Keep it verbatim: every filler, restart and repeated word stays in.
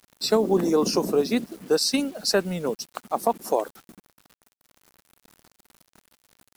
Deixeu bullir el sofregit de cinc a set minuts a foc fort.